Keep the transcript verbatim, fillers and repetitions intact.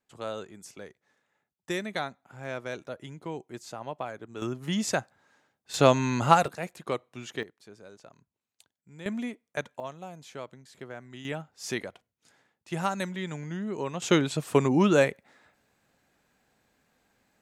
strukturerede indslag. Denne gang har jeg valgt at indgå et samarbejde med Visa, som har et rigtig godt budskab til os alle sammen. Nemlig, at online shopping skal være mere sikkert. De har nemlig nogle nye undersøgelser fundet ud af,